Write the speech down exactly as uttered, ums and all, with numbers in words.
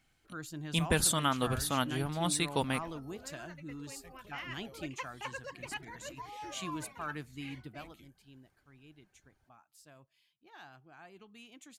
impersonando personaggi famosi come